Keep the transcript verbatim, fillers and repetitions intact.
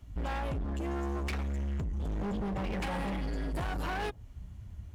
like you. Tell me about your brother.